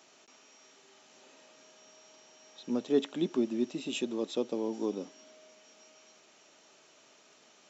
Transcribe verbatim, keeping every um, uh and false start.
смотреть клипы две тысячи двадцатого года